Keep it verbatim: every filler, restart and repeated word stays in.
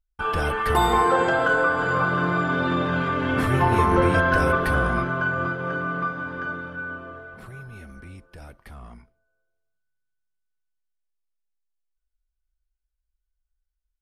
dot com. premium beat dot com. premium beat dot com.